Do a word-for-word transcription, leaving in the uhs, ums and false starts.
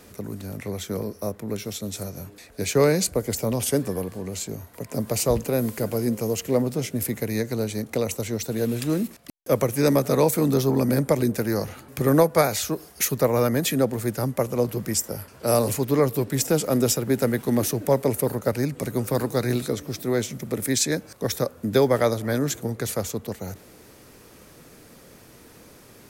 Catalunya en relació a la població censada. I això és perquè està en el centre de la població. Per tant, passar el tren cap a dintre dos quilòmetres significaria que la gent, que l'estació estaria més lluny. A partir de Mataró fer un desdoblament per l'interior, però no pas soterradament, sinó aprofitant part de l'autopista. En el futur les autopistes han de servir també com a suport pel ferrocarril, perquè un ferrocarril que es construeix en superfície costa deu vegades menys que un que es fa soterrat.